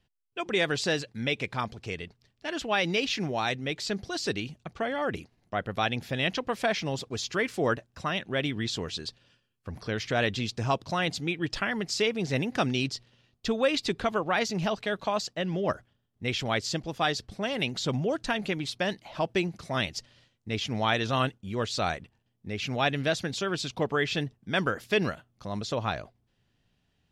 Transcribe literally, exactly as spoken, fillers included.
Nobody ever says make it complicated. That is why Nationwide makes simplicity a priority by providing financial professionals with straightforward, client-ready resources. From clear strategies to help clients meet retirement savings and income needs to ways to cover rising healthcare costs and more. Nationwide simplifies planning so more time can be spent helping clients. Nationwide is on your side. Nationwide Investment Services Corporation, member FINRA, Columbus, Ohio.